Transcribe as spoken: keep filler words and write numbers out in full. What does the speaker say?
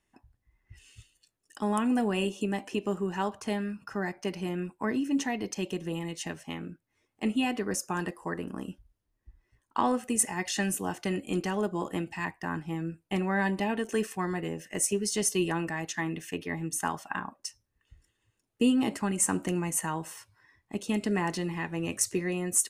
Along the way, he met people who helped him, corrected him, or even tried to take advantage of him, and he had to respond accordingly. All of these actions left an indelible impact on him and were undoubtedly formative, as he was just a young guy trying to figure himself out. Being a twenty-something myself, I can't imagine having experienced